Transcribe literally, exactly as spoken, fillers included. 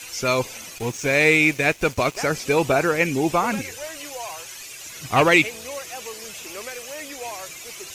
So we'll say that the Bucks are still better and move on here. Alrighty.